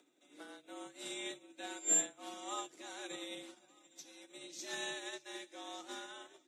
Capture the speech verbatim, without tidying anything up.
منو این دم آخری چی میشه نگاهم